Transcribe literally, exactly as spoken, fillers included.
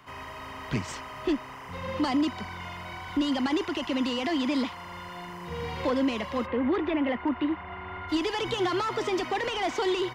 Please. மன்னிப்பு? நீங்க மன்னிப்பு கேட்க வேண்டிய இடம் இது இல்ல. பொது மேடை போட்டு ஊர் ஜனங்களை கூட்டி இதுவரைக்கும் எங்க அம்மாவுக்கு செஞ்ச கொடுமைகளை சொல்லி